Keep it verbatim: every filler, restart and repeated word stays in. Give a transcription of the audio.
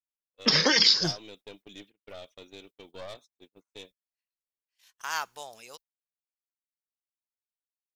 usar o meu tempo livre pra fazer o que eu gosto, e você? Ah, bom, eu